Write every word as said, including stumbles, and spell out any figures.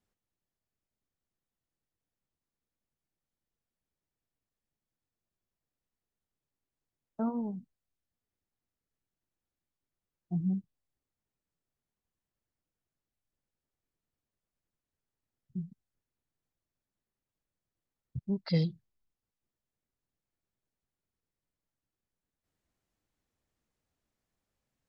Oh. Mhm. Ok.